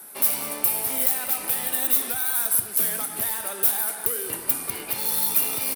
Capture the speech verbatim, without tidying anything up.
He had a vanity license and a Cadillac grill.